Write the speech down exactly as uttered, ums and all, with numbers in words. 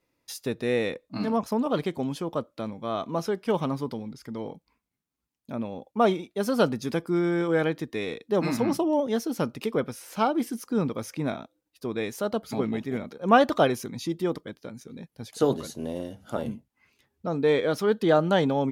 してて、うん、でまあその中で結構面白かったのが、まあそれ今日話そうと思うんですけど、あのまあ安田さんって受託をやられてて、でももうそもそも安田さんって結構やっぱサービス作るのとか好きな人で、スタートアップすごい向いてるなって、うん、前とかあれですよね、 シーティーオー とかやってたんですよね確か。そうですね、はい、うん、なんでいやそれってやんないの